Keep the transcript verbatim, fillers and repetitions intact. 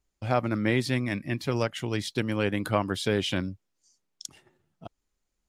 have an amazing and intellectually stimulating conversation.